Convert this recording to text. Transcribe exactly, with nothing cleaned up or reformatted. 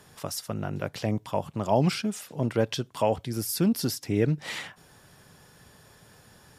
was voneinander. Clank braucht ein Raumschiff und Ratchet braucht dieses Zündsystem.